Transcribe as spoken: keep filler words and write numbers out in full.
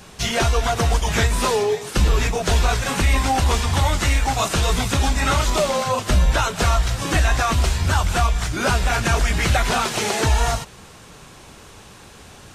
Mas no mundo pensou, eu ligo pro tá tranquilo. Quando contigo, vacilas um segundo e não estou. Down top, nela top, now flop, lanka now we beat the clock.